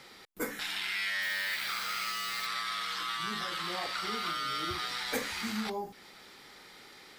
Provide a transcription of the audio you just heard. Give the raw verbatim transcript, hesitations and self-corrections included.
You have not proven to me you won't